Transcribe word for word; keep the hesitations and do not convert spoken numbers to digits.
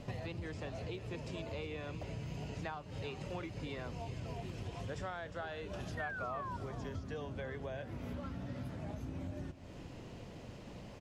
Been here since eight fifteen A M It's now eight twenty P M They're trying to dry the track off, which is still very wet.